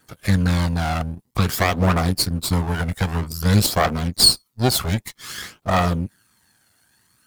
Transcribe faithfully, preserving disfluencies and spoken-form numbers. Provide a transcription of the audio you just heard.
and then um, played five more nights, and so we're going to cover those five nights this week. Um,